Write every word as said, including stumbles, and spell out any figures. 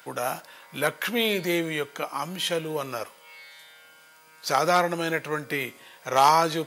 కూడా లక్ష్మీదేవి యొక్క అంశలు అన్నారు. సాధారణమైనటువంటి రాజు